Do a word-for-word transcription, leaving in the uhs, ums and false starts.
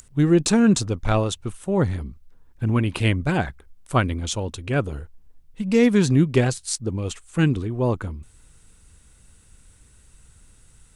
We returned to the palace before him, and when he came back, finding us all together, he gave his new guests the most friendly welcome.